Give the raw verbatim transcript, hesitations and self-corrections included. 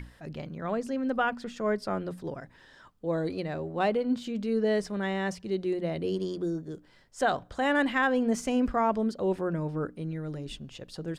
Again, you're always leaving the boxer shorts on the floor. Or, you know, why didn't you do this when I asked you to do that? eighty. So plan on having the same problems over and over in your relationship. So there's